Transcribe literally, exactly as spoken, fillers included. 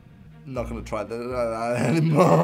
I'm not gonna try that anymore.